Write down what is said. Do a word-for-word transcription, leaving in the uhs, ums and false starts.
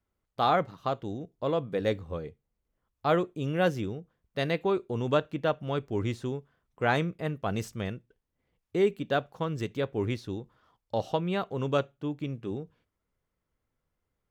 তাৰ ভাষাটোও অলপ বেলেগ হয় আৰু ইংৰাজীও তেনেকৈ অনুবাদ কিতাপ মই পঢ়িছোঁ ক্ৰাইম এণ্ড পানিচমেণ্ট এই কিতাপখন যেতিয়া পঢ়িছোঁ অসমীয়া অনুবাদটো কিন্তু